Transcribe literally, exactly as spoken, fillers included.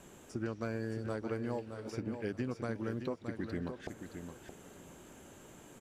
с един от най- най-големи, с един от най-големите опити, които има.